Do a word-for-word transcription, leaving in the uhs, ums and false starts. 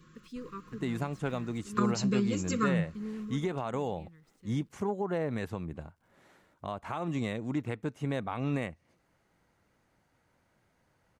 그때 유상철 감독이 지도를 한 적이 있는데 이게 바로 이 프로그램에서입니다. 어, 다음 중에 우리 대표팀의 막내